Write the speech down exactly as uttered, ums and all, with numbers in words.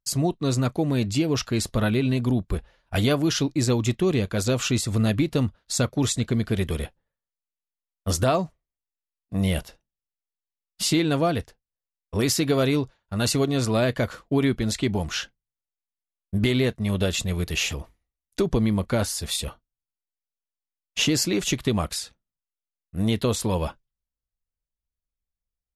смутно знакомая девушка из параллельной группы, а я вышел из аудитории, оказавшись в набитом сокурсниками коридоре. «Сдал?» «Нет». «Сильно валит?» Лысый говорил, она сегодня злая, как урюпинский бомж. «Билет неудачный вытащил. Тупо мимо кассы все». «Счастливчик ты, Макс». «Не то слово».